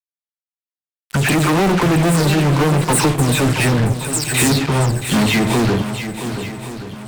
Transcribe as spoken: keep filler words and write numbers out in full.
На переговоры по любви на время главных вопросов на всю тему. Средства на чьи годы.